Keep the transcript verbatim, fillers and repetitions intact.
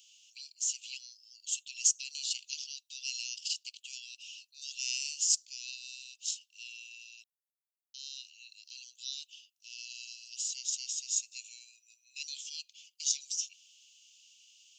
Oui, c'est environ au sud de l'Espagne et j'ai adoré l'architecture mauresque, euh, à Alhambra, euh, c'est c'est- c'est- c'est des vues magnifiques et j'ai aussi